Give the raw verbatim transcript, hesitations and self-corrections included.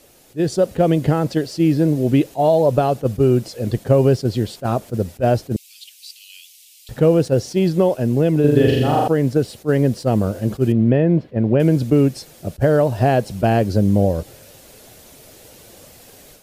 This upcoming concert season will be all about the boots, and Tecovas is your stop for the best in Tecovas has seasonal and limited edition offerings this spring and summer, including men's and women's boots, apparel, hats, bags, and more.